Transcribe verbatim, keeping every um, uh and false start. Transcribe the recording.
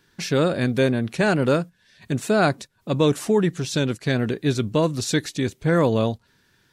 Russia and then in Canada. In fact, about forty percent of Canada is above the sixtieth parallel.